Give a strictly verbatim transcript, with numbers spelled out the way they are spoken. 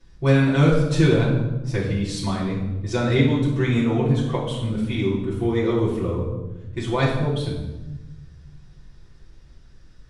When an earth tiller, said he, smiling, is unable to bring in all his crops from the field before the overflow, his wife helps him.